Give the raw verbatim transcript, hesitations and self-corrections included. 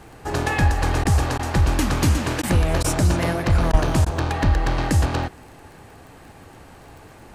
There's a miracle.